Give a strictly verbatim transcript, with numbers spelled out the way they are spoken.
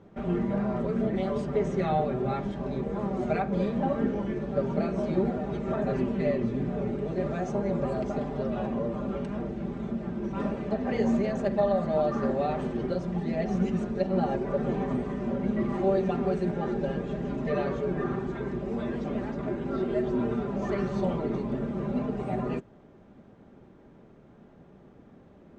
Foi um momento especial, eu acho que para mim, para o Brasil e para as mulheres. Vou levar essa lembrança da, da presença calorosa, eu acho, das mulheres nesse plenário também. Foi uma coisa importante, interagiu sem sombra de dúvida.